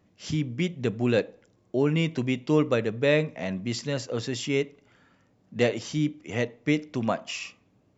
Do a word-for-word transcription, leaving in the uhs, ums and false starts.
he bit the bullet only to be told by the bank and business associate that he had paid too much